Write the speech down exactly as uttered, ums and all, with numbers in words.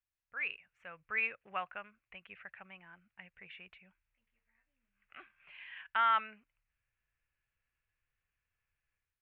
Bree. So Bree, welcome. Thank you for coming on. I appreciate you. Thank you for having me. Um,